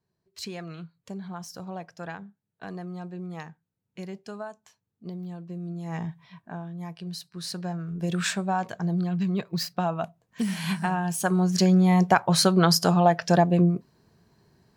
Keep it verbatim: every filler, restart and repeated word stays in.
příjemný, ten hlas toho lektora. Neměl by mě iritovat, neměl by mě uh, nějakým způsobem vyrušovat a neměl by mě uspávat. Uh, samozřejmě ta osobnost toho lektora by